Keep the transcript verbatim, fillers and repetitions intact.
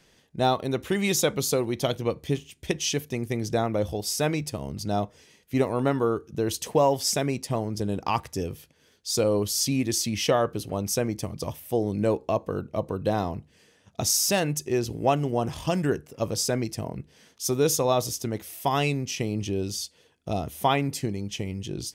Now, in the previous episode, we talked about pitch, pitch shifting things down by whole semitones. Now, if you don't remember, there's twelve semitones in an octave. So C to C sharp is one semitone. It's a full note up or, up or down. A cent is one one hundredth of a semitone. So this allows us to make fine changes, uh, fine tuning changes